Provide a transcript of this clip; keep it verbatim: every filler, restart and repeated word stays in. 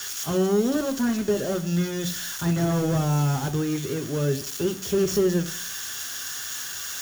A little tiny bit of news. I know, uh, I believe it was eight cases of